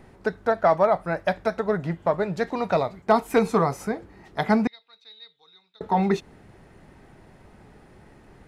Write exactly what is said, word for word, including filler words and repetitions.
প্রত্যেকটা কভার আপনারা একটা একটা করে গিফট পাবেন যে কোনো কালারে। টাচ সেন্সর আছে, এখান থেকে আপনারা চাইলে ভলিউমটা কম বেশি